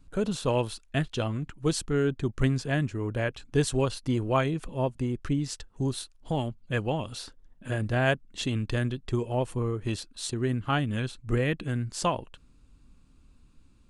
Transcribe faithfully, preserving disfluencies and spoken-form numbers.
Kutuzov's adjutant whispered to Prince Andrew that this was the wife of the priest whose home it was, and that she intended to offer His Serene Highness bread and salt.